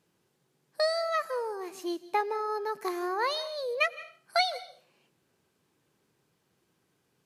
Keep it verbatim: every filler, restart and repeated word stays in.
ふわふわしたものかわいいな。ほい。